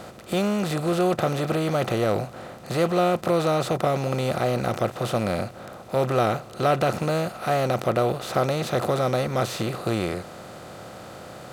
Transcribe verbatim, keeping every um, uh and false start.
इं जिगुजौ थामजिब्रै मायथाइयाव जेब्ला प्रजा सभा मुंनि आयेन आफाद फसङो अब्ला लाद्दाखनो आयेन आफादाव सानै सायख'जानाय मासि होयो।